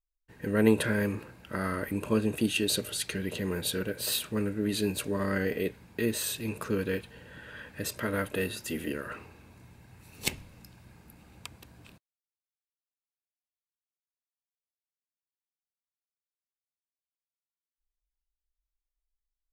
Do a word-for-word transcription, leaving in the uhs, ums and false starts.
and running time are important features of a security camera, so that's one of the reasons why it is included as part of this D V R.